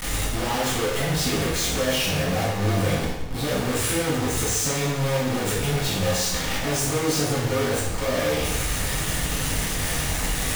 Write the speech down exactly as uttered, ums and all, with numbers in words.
Lives were empty of expression and not moving, yet were filled with the same moment of emptiness as those of a bird of prey.